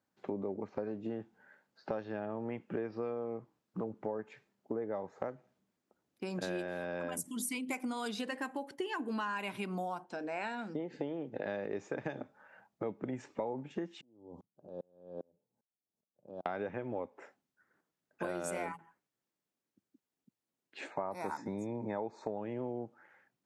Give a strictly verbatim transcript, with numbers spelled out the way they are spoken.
tudo. Eu gostaria de estagiar em uma empresa de um porte legal, sabe? Entendi. É... Mas por ser em tecnologia, daqui a pouco tem alguma área remota, né? Sim, sim. É, esse é o meu principal objetivo. É, é a área remota. Pois é. é. De fato, é. assim, é o sonho